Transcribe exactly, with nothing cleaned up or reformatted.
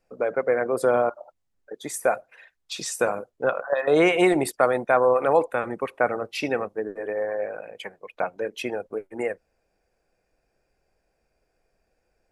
Dai, proprio è una cosa... Ci sta, ci sta. No, eh, io mi spaventavo, una volta mi portarono al cinema a vedere, cioè mi portarono al cinema due miei